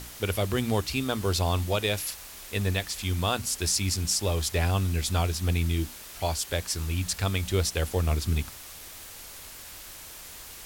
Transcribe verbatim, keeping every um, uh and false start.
But if I bring more team members on, what if in the next few months the season slows down and there's not as many new prospects and leads coming to us, therefore not as many